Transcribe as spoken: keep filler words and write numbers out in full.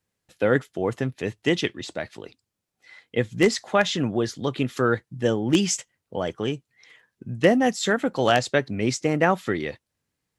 third, fourth, and fifth digit, respectively. If this question was looking for the least likely, then that cervical aspect may stand out for you.